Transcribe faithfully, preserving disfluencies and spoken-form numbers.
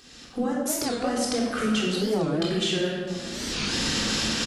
What step-by-step creatures we are, to be sure?